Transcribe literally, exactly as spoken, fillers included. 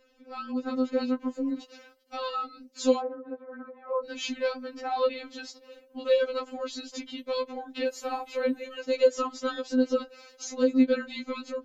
Um, with how those guys are performing. Um, so I don't know the shootout mentality of just, will they have enough horses to keep up or get stops, right? Even if they get some snaps and it's a slightly better defense or